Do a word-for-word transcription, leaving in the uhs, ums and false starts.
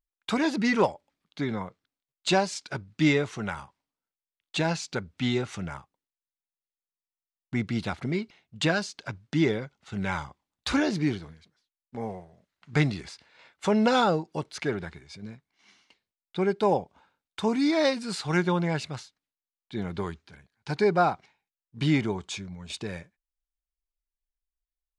とりあえずビールをというのは just a beer for now just a beer for now repeat after me just a beer for now とりあえずビールでお願いします。もう便利です。 for now をつけるだけですよね。それととりあえずそれでお願いしますというのはどう言ったらいいか。例えばビールを注文して